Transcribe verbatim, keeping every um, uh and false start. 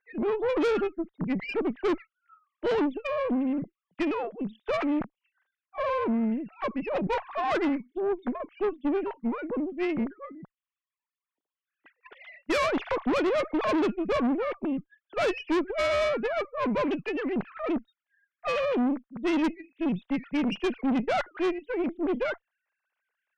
Um, hab ich auch noch Fragen zu meinem bewegen können. Ja, ich fass mal die ersten Abende zusammen. Wir hatten zwei Stück. Äh, der erste Abend war mit Benjamin Franz. Ähm, die, die, die, die Friedenstiftung, die Bergpredigt, da ging's um die Berg,